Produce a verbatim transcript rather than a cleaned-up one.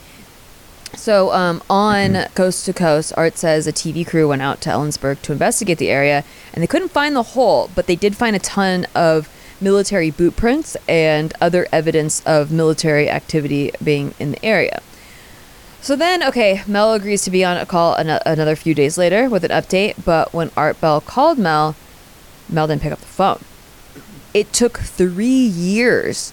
So um, on Coast to Coast, Art says a T V crew went out to Ellensburg to investigate the area, and they couldn't find the hole, but they did find a ton of military boot prints and other evidence of military activity being in the area. So then, okay, Mel agrees to be on a call an- another few days later with an update, but when Art Bell called Mel, Mel didn't pick up the phone. It took three years